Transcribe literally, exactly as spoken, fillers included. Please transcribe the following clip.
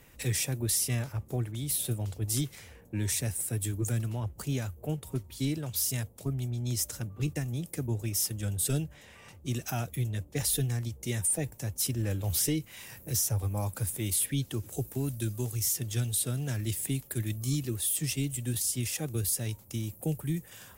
Chagossien a pour lui, ce vendredi, le chef du gouvernement a pris à contre-pied l'ancien Premier ministre britannique Boris Johnson. Il a une personnalité infecte, a-t-il lancé. Sa remarque fait suite aux propos de Boris Johnson à l'effet que le deal au sujet du dossier Chagos a été conclu